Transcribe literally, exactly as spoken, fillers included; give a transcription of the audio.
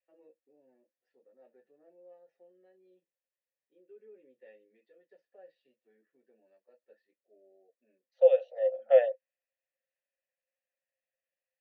あの、うん、そうだな、ベトナムはそんなにインド料理みたいにめちゃめちゃスパイシーという風でもなかったし、こう、うん、そうですね。はい。